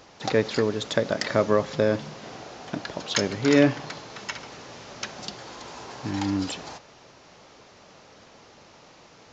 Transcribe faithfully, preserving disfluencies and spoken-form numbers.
to go through, we'll just take that cover off there. That pops over here, and